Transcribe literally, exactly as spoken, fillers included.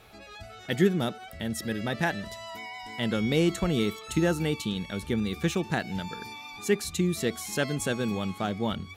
I drew them up and submitted my patent. And on May twenty-eighth, two thousand eighteen, I was given the official patent number, six two six seven seven one five one.